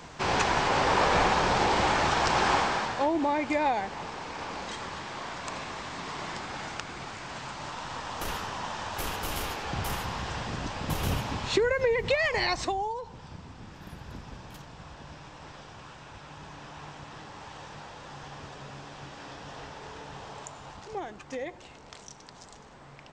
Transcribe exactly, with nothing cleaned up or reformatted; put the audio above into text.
Oh my god. Shoot at me again, asshole! Come on, dick.